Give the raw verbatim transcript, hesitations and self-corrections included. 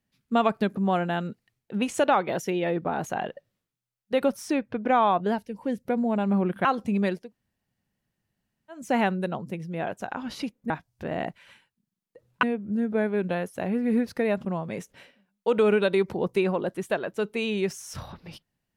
Man vaknar upp på morgonen. Vissa dagar så är jag ju bara så här. Det har gått superbra. Vi har haft en skitbra månad med Holy Crap. Allting är möjligt. Sen så händer någonting som gör att så här, oh shit, napp. Nu, nu börjar vi undra så här, hur, hur ska det ekonomiskt? Och då rullar det ju på åt det hållet istället. Så att det är ju så mycket.